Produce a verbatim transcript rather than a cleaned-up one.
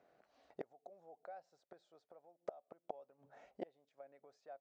Eu vou convocar essas pessoas para voltar para o hipódromo e a gente vai negociar